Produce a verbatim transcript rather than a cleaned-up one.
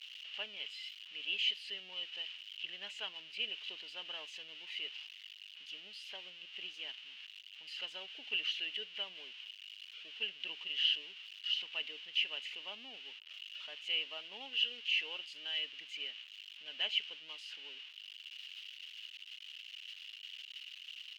понять, мерещится ему это или на самом деле кто-то забрался на буфет. Ему стало неприятно. Он сказал Куколе, что идет домой. Куколь вдруг решил, что пойдет ночевать к Иванову, хотя Иванов жил черт знает где, на даче под Москвой.